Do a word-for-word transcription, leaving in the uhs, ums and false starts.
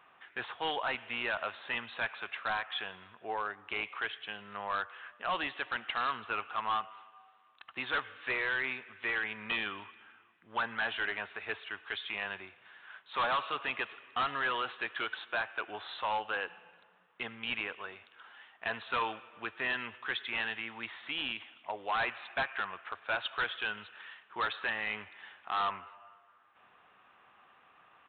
This whole idea of same-sex attraction or gay Christian or you know, all these different terms that have come up, these are very, very new when measured against the history of Christianity. So I also think it's unrealistic to expect that we'll solve it immediately. And so within Christianity, we see a wide spectrum of professed Christians who are saying, um,